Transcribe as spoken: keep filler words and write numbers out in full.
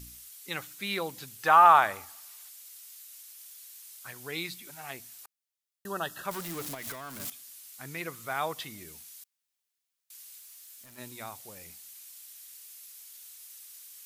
in a field to die. I raised you, and then I you and I covered you with my garment. I made a vow to you. And then Yahweh.